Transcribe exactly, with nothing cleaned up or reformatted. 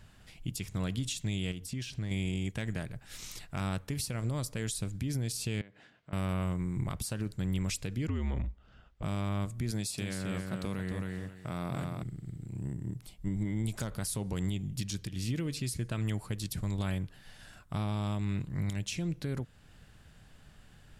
и технологичный, и айтишный, и так далее. А ты все равно остаешься в бизнесе э, абсолютно немасштабируемым, э, в бизнесе, который, который э, никак особо не диджитализировать, если там не уходить в онлайн. А чем ты